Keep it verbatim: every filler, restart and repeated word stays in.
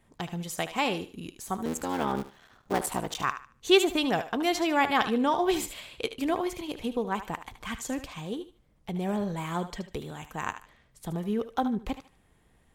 Like, I'm just like, hey, something's going on. Let's have a chat. Here's the thing though. I'm going to tell you right now, you're not always, you're not always going to get people like that. And that's okay. And they're allowed to be like that. Some of you are pet-